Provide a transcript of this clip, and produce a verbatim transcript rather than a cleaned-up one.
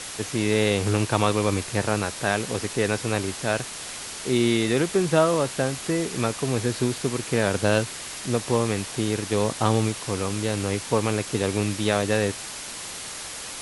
decide nunca más vuelvo a mi tierra natal o se quiere nacionalizar. Y yo lo he pensado bastante, más como ese susto, porque la verdad no puedo mentir, yo amo mi Colombia, no hay forma en la que yo algún día vaya a